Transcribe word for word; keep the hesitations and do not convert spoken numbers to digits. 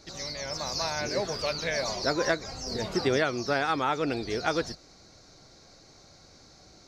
一场尔嘛，妈的，我无全体哦。还佫还，这场也唔知，啊嘛还佫两场，还佫一。